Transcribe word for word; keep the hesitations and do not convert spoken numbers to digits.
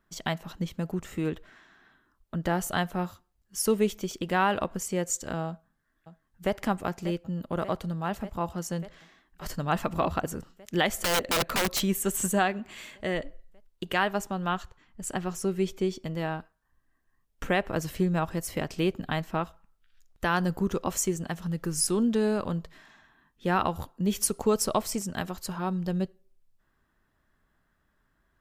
sich einfach nicht mehr gut fühlt. Und das ist einfach so wichtig, egal ob es jetzt äh, Wettkampfathleten oder Otto-Normalverbraucher sind, Otto-Normalverbraucher, also Lifestyle-Coaches sozusagen, äh, egal was man macht, ist einfach so wichtig in der Prep, also vielmehr auch jetzt für Athleten einfach, da eine gute Off-Season, einfach eine gesunde und ja auch nicht zu kurze Off-Season einfach zu haben, damit